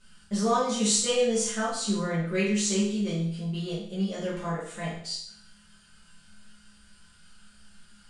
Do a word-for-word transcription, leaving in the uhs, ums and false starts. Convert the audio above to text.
As long as you stay in this house, you are in greater safety than you can be in any other part of France.